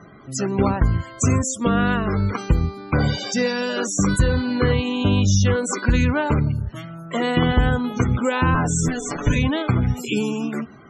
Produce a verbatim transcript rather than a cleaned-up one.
and what's in smile. Destinations clearer and the grass is greener in